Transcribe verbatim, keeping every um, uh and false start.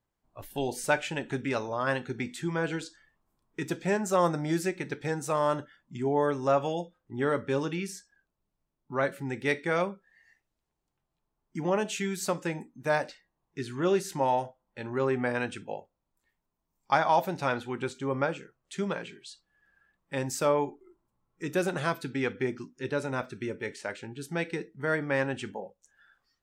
a full section. It could be a line. It could be two measures. It depends on the music. It depends on your level and your abilities right from the get-go. You want to choose something that is really small and really manageable. I oftentimes will just do a measure, two measures. And so it doesn't have to be a big, it doesn't have to be a big section. Just make it very manageable.